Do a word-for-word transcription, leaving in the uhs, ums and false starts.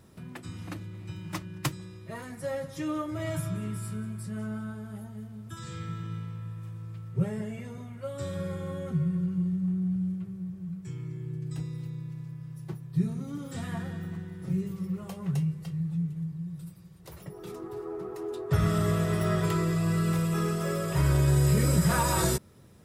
And that you miss me sometimes when you know you do I feel lonely too? You have